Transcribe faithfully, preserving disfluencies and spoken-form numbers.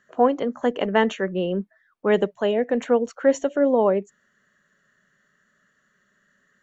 point-and-click adventure game where the player controls Christopher Lloyd